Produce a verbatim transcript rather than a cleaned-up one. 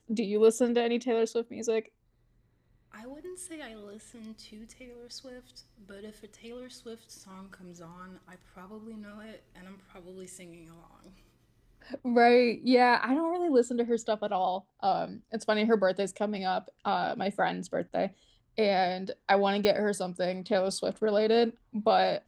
Do you listen to any Taylor Swift music? I wouldn't say I listen to Taylor Swift, but if a Taylor Swift song comes on, I probably know it, and I'm probably singing along. Right. Yeah, I don't really listen to her stuff at all. Um, it's funny, her birthday's coming up, uh, my friend's birthday, and I want to get her something Taylor Swift related, but